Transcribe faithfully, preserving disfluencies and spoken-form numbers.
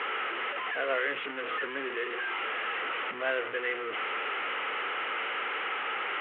Had our instruments permitted it, we might have been able to